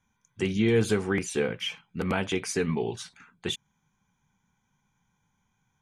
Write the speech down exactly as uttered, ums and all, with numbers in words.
The years of research, the magic symbols, the